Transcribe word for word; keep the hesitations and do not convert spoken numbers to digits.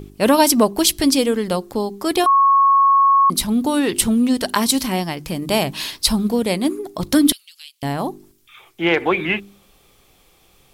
여러 가지 먹고 싶은 재료를 넣고 끓여 전골 종류도 아주 다양할 텐데 전골에는 어떤 종류가 있나요? 예, 뭐 일